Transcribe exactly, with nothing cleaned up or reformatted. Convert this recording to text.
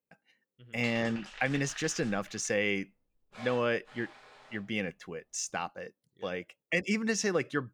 Mm-hmm. And I mean, it's just enough to say, Noah, you're you're being a twit. Stop it. Yeah. Like, and even to say like you're